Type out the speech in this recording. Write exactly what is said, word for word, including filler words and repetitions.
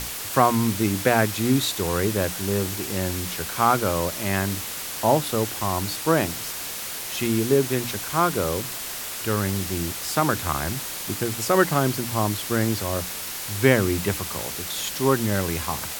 from the bad Jew story that lived in Chicago and also Palm Springs. She lived in Chicago during the summertime because the summer times in Palm Springs are very difficult, extraordinarily hot.